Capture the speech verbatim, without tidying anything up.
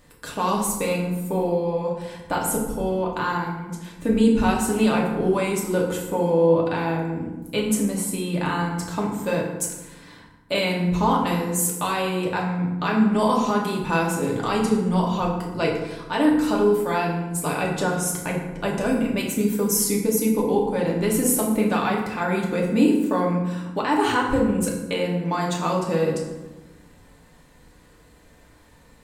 clasping for that support. And for me personally, I've always looked for um, intimacy and comfort in partners. I am I'm not a huggy person. I do not hug, like I don't cuddle friends. Like I just I, I don't. It makes me feel super super awkward, and this is something that I've carried with me from whatever happened in my childhood.